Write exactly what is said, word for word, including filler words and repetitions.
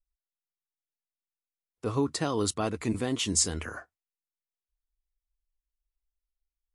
The hotel is by the convention center.